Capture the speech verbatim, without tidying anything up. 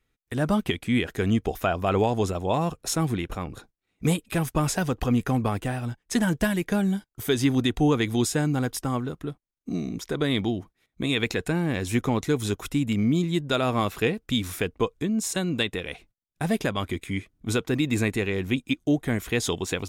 La Banque Q est reconnue pour faire valoir vos avoirs sans vous les prendre. Mais quand vous pensez à votre premier compte bancaire, tu sais, dans le temps à l'école, là, vous faisiez vos dépôts avec vos scènes dans la petite enveloppe. Là. Hum, c'était bien beau. Mais avec le temps, ce vieux compte-là vous a coûté des milliers de dollars en frais, puis vous ne faites pas une scène d'intérêt. Avec la Banque Q, vous obtenez des intérêts élevés et aucun frais sur vos services